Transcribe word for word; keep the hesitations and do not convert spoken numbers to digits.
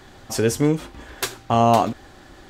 to this move. Uh,